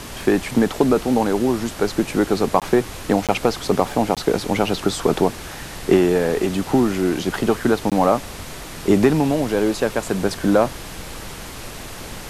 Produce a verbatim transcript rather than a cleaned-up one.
Tu, fais, tu te mets trop de bâtons dans les roues juste parce que tu veux que ça soit parfait, et on cherche pas à ce que ce soit parfait, on cherche, on cherche à ce que ce soit toi. Et, et du coup, je, j'ai pris du recul à ce moment-là, et dès le moment où j'ai réussi à faire cette bascule-là,